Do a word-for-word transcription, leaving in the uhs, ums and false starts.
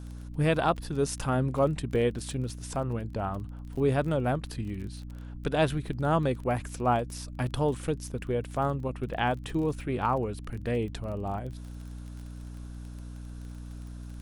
We had up to this time gone to bed as soon as the sun went down, for we had no lamp to use, but as we could now make wax lights, I told Fritz that we had found what would add two or three hours per day to our lives.